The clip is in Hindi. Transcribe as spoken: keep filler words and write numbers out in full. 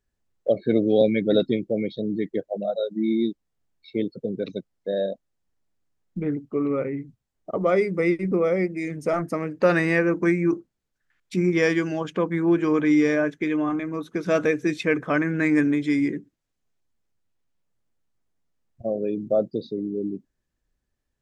और फिर वो हमें गलत इंफॉर्मेशन दे के हमारा भी खेल खत्म कर सकता है। बिल्कुल भाई। अब भाई वही तो है कि इंसान समझता नहीं है, अगर कोई यू- चीज है जो मोस्ट ऑफ यूज हो रही है आज के जमाने में, उसके साथ ऐसी छेड़खानी नहीं करनी चाहिए। हाँ भाई, बात तो सही बोली।